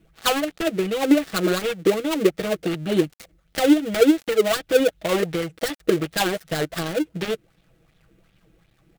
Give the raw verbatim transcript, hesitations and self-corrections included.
हालांकि दिनों में हमारे दोनों मित्रों के बीच कई नई शुरुआतें और दिलचस्प विकास गाथाएं देख